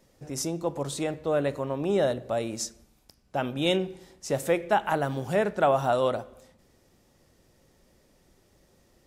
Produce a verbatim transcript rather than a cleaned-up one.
veinticinco por ciento de la economía del país. También se afecta a la mujer trabajadora.